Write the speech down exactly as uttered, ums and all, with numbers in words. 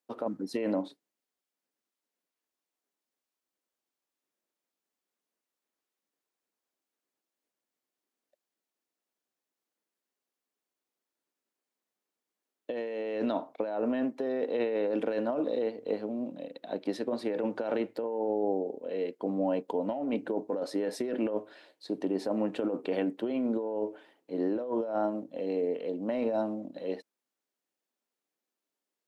los campesinos. Eh, no, realmente eh, el Renault es, es un, eh, aquí se considera un carrito eh, como económico, por así decirlo. Se utiliza mucho lo que es el Twingo, el Logan, eh, el Megan.